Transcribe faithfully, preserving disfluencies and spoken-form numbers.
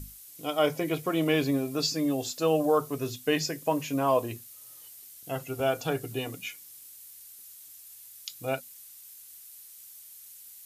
I think it's pretty amazing that this thing will still work with its basic functionality after that type of damage. That